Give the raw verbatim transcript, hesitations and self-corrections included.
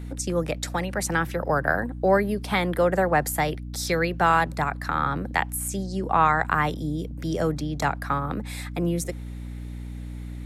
So you will get twenty percent off your order, or you can go to their website, curibod dot com. That's C U R I E B O D dot com, and use the